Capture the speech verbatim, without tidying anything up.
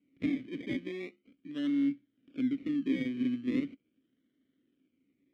Und ich habe dann ein bisschen der